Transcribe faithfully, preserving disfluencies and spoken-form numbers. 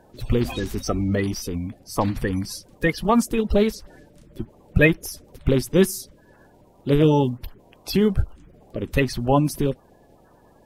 to place this. It's amazing. Some things. It takes one steel plate to plate to place this little tube, but it takes one steel